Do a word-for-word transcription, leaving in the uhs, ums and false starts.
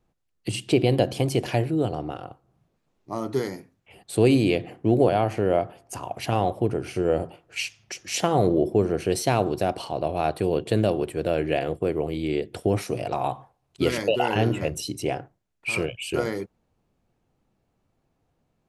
这边的天气太热了嘛。啊，对，所以，如果要是早上或者是上上午或者是下午再跑的话，就真的我觉得人会容易脱水了，也是对为了安全对对对，起见。是啊，是，对。